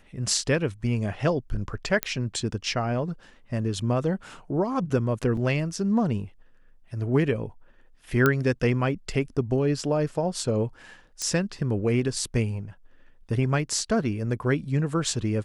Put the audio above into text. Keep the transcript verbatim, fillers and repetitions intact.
instead of being a help and protection to the child and his mother, robbed them of their lands and money. And the widow, fearing that they might take the boy's life also, sent him away to Spain, that he might study in the great university of